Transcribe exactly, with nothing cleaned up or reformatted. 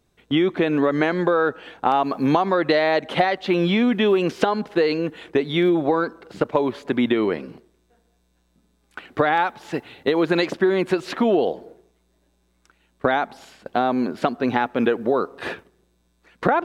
You can remember um, mom or dad catching you doing something that you weren't supposed to be doing. Perhaps it was an experience at school. Perhaps um, something happened at work. Perhaps